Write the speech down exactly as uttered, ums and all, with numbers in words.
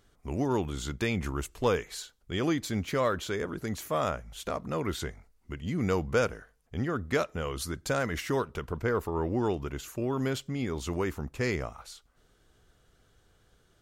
The world is a dangerous place. The elites in charge say everything's fine, stop noticing. But you know better. And your gut knows that time is short to prepare for a world that is four missed meals away from chaos.